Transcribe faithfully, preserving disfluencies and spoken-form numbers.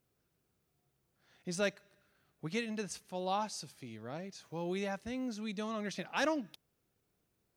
He's like, we get into this philosophy, right? Well, we have things we don't understand. I don't